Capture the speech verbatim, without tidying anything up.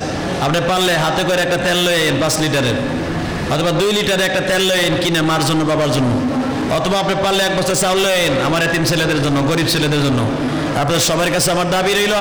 আপনি পারলে হাতে করে একটা তেল লইন পাঁচ লিটারের, অথবা দুই লিটারের একটা তেল লইন কিনে মার জন্য, বাবার জন্য, অথবা আপনি পারলে এক বস্তা চাউল লইন আমার এতিম ছেলেদের জন্য, গরিব ছেলেদের জন্য। আপনাদের সবার কাছে আমার দাবি রইল,